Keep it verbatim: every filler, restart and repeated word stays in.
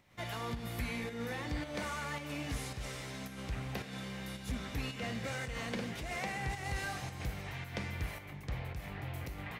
On fear and lies, to beat and burn and kill.